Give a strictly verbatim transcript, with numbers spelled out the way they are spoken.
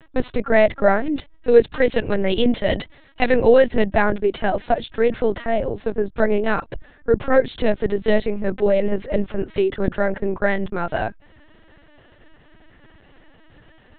Mister Gradgrind, who was present when they entered, having always heard Bounderby tell such dreadful tales of his bringing up, reproached her for deserting her boy in his infancy to a drunken grandmother.